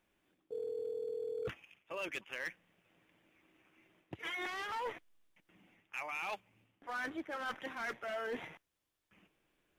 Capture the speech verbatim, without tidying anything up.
Hello, good sir. Hello? Hello? Why don't you come up to Harpo's?